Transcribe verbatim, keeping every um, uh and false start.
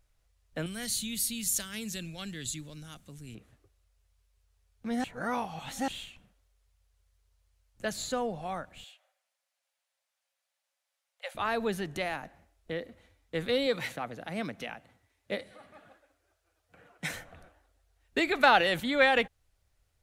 Unless you see signs and wonders, you will not believe. I mean, that's, oh, that's, that's so harsh. If I was a dad, it, if any of us, I am a dad. It, think about it. If you had a